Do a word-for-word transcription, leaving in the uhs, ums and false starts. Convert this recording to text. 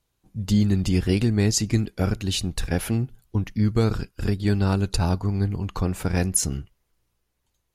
Dienen die regelmäßigen örtlichen Treffen und überregionale Tagungen und Konferenzen.